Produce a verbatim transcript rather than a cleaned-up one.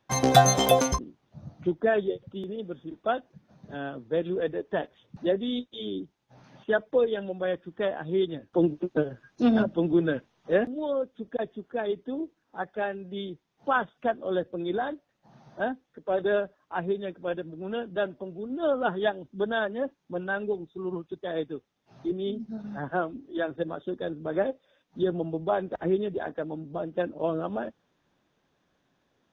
Tukar yeti ini bersifat uh, value added tax. Jadi siapa yang membayar cukai akhirnya? Pengguna. Mm-hmm. Uh, pengguna. Ya? Semua cukai-cukai itu akan dipaskan oleh penggilan uh, kepada akhirnya kepada pengguna, dan penggunalah yang sebenarnya menanggung seluruh cukai itu. Ini uh, yang saya maksudkan sebagai ia membebankan, akhirnya dia akan membebankan orang ramai